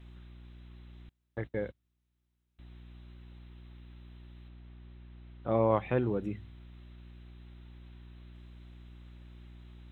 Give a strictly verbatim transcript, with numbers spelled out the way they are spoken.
حكا... اه، حلوة دي.